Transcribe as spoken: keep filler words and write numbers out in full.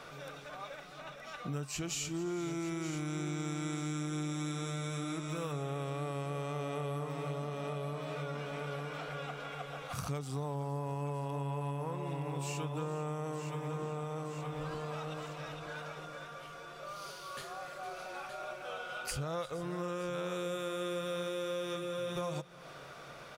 نه چشیدم خزان شدم طعم